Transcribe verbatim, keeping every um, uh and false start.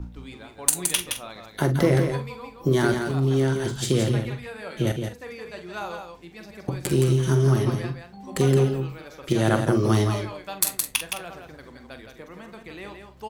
tu vida, por muy destrozada que estés. Até nyakunia achiel ya. Este vídeo te ha ayudado y piensas que puede ser muy bueno. Que piara por nueve. Déjalo en la sección de comentarios, que prometo que leo todo.